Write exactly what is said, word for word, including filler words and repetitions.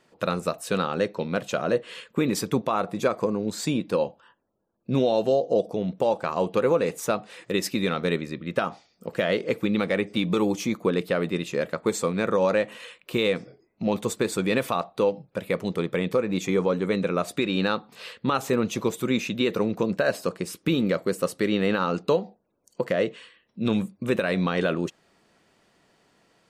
transazionale, commerciale, quindi se tu parti già con un sito nuovo o con poca autorevolezza rischi di non avere visibilità, ok? E quindi magari ti bruci quelle chiavi di ricerca. Questo è un errore che molto spesso viene fatto perché appunto l'imprenditore dice io voglio vendere l'aspirina, ma se non ci costruisci dietro un contesto che spinga questa aspirina in alto, ok, non vedrai mai la luce.